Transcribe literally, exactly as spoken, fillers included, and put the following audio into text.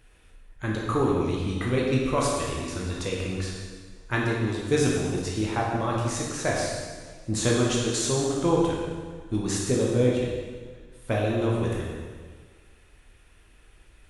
And accordingly he greatly prospered in his undertakings, and it was visible that he had mighty success, insomuch that Saul's daughter, who was still a virgin, fell in love with him.